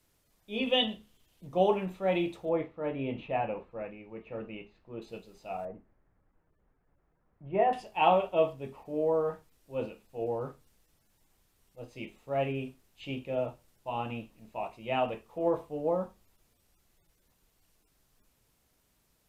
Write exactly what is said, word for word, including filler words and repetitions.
even Golden Freddy, Toy Freddy, and Shadow Freddy, which are the exclusives aside, yes, out of the core, was it four? Let's see, Freddy, Chica, Bonnie, and Foxy. Yeah, the core four.